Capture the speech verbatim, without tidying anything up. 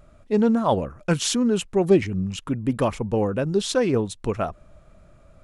in an hour, as soon as provisions could be got aboard and the sails put up.